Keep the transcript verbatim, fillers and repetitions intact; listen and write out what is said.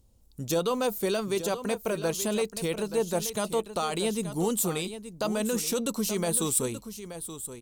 ਜਦੋਂ ਮੈਂ ਫਿਲਮ ਵਿੱਚ ਆਪਣੇ ਪ੍ਰਦਰਸ਼ਨ ਲਈ ਥੀਏਟਰ ਦੇ ਦਰਸ਼ਕਾਂ ਤੋਂ ਤਾੜੀਆਂ ਦੀ ਗੂੰਜ ਸੁਣੀ ਤਾਂ ਮੈਨੂੰ ਸ਼ੁੱਧ ਖੁਸ਼ੀ ਮਹਿਸੂਸ ਹੋਈ।